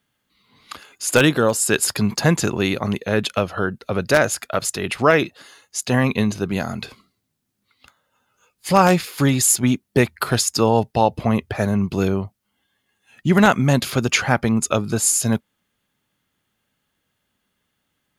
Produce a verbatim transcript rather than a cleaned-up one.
Study girl sits contentedly on the edge of her of a desk upstage right, staring into the beyond. Fly free, sweet big crystal, ballpoint pen and blue. You were not meant for the trappings of this cynical